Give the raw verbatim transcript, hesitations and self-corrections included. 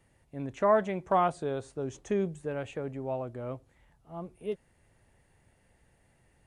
In the charging process, those tubes that I showed you a while ago, um, it